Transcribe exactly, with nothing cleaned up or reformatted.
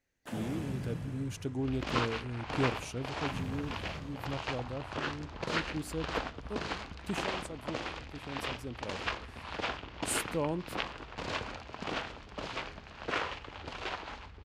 I te, szczególnie te pierwsze wychodziły w nakładach kilkuset, no, tysiąca, dwóch tysiąca egzemplarzy. Stąd